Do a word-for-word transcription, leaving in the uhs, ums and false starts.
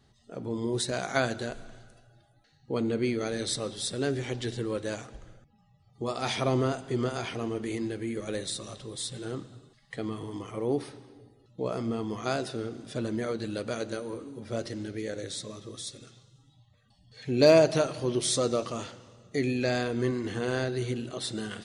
أبو موسى عاد والنبي عليه الصلاة والسلام في حجة الوداع، وأحرم بما أحرم به النبي عليه الصلاة والسلام كما هو معروف. وأما معاذ فلم يعد إلا بعد وفاة النبي عليه الصلاة والسلام. لا تأخذ الصدقة إلا من هذه الأصناف،